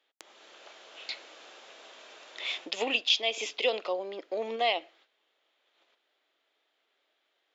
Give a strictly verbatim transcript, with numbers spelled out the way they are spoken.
Двуличная сестренка умная.